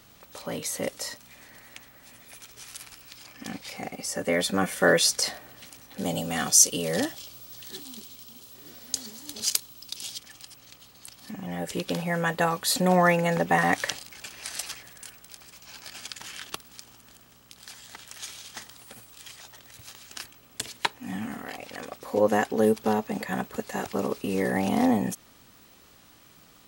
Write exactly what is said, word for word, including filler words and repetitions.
place it. Okay, so there's my first Minnie Mouse ear. I don't know if you can hear my dog snoring in the back. Alright, I'm going to pull that loop up and kind of put that little ear in. And